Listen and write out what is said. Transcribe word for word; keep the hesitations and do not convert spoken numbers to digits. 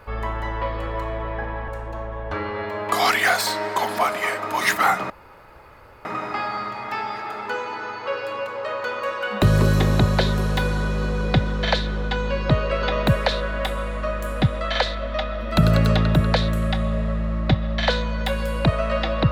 کاری از کمپانی پشبند.